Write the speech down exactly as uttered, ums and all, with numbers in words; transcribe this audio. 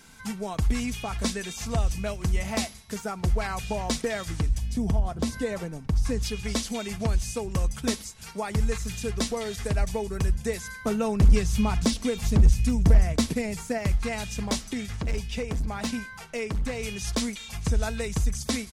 You want beef? I can let a slug melt in your hat, cause I'm a wild barbarian. Too hard, I'm scaring them. Century twenty-one solar eclipse. While you listen to the words that I wrote on the disc. Felonious, my description is do-rag. Pants sag down to my feet. A K's my heat. A day in the street till I lay six feet.